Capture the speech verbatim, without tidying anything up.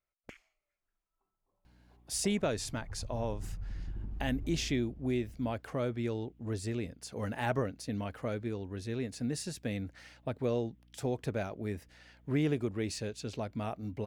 SIBO smacks of an issue with microbial resilience, or an aberrance in microbial resilience. And this has been like well talked about with really good researchers like Martin